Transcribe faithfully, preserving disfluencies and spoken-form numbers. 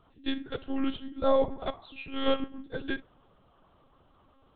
den katholischen Glauben abzuschwören und erlitt